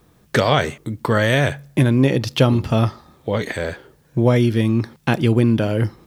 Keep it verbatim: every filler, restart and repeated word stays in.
Guy, grey hair. In a knitted jumper. White hair. Waving at your window